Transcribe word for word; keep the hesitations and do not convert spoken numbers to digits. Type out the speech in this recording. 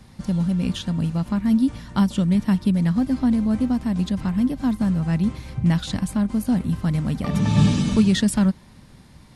مهم اجتماعی و فرهنگی از جمله تحکیم نهاد خانواده و ترویج فرهنگ فرزندآوری نقش اثرگذار ایفا نماید. پویش سر